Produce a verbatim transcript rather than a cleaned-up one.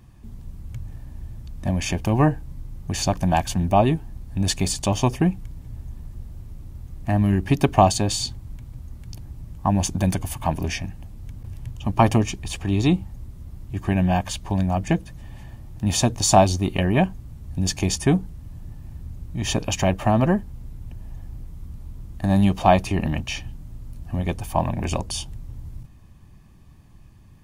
Then we shift over, we select the maximum value, in this case it's also three, and we repeat the process almost identical for convolution. So in PyTorch it's pretty easy. You create a max pooling object, and you set the size of the area, in this case two. You set a stride parameter, and then you apply it to your image, and we get the following results.